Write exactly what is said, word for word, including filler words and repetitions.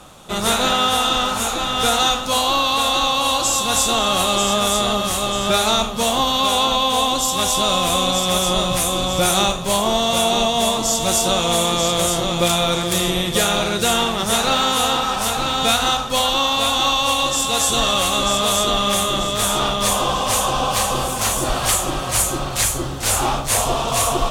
به عباس قسم، به عباس قسم، به عباس قسم برمیگردم حرم، به عباس قسم.